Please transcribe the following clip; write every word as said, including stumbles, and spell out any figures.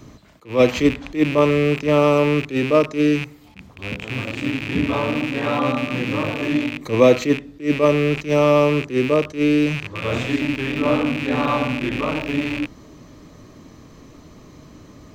Kvachit pibantyam pibati Kvachit pibantyam pibati Kvachit pibantyam pibati